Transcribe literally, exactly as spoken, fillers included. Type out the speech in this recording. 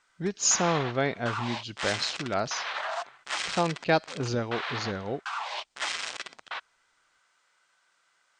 huit cent vingt avenue du Père Soulas, trente-quatre zéro zéro.